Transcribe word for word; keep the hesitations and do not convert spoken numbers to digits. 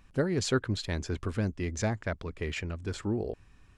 Various circumstances prevent the exact application of this rule.